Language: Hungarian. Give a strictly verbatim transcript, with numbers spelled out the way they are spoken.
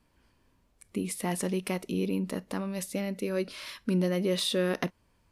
tíz százalékát érintettem, ami azt jelenti, hogy minden egyes